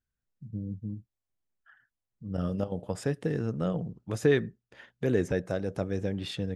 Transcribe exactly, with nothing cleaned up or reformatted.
Uhum. Não, não, com certeza, não. Você, beleza, a Itália talvez é um destino